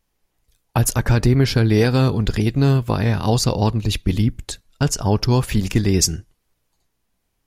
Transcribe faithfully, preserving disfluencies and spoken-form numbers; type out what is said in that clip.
Als akademischer Lehrer und Redner war er außerordentlich beliebt, als Autor viel gelesen.